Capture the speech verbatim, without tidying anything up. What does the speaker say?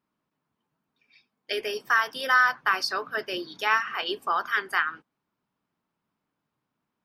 你哋快啲啦!大嫂佢哋而家喺火炭站